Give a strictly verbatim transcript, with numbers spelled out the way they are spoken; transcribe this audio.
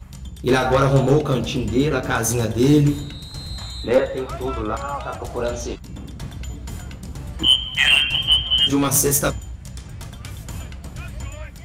Ele agora arrumou o cantinho dele, a casinha dele, né? Tem tudo lá, tá procurando ser de uma cesta